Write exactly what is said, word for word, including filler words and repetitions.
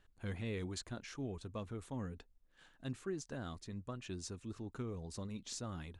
Her hair was cut short above her forehead, and frizzed out in bunches of little curls on each side.